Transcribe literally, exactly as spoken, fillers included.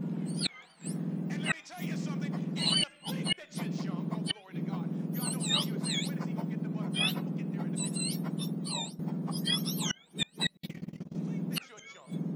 And let me tell you something. If you think that shit's young, oh, glory to God. God don't know you and say, when is he going to get the butterfly? I'm going to get there in a minute.